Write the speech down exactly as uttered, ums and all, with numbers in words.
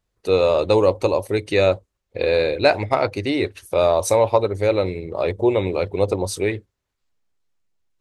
آه، دوري ابطال افريقيا. آه، لا محقق كتير، فعصام الحضري فعلا ايقونه من الايقونات المصريه.